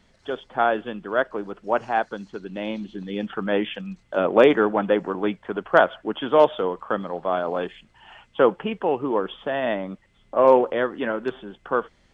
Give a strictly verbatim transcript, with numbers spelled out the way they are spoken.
just ties in directly with what happened to the names and the information uh, later when they were leaked to the press, which is also a criminal violation. So people who are saying, oh, every, you know, this is perfect